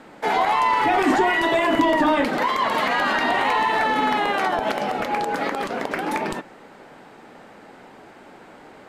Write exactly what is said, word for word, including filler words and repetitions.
Kevin's joining the band full time.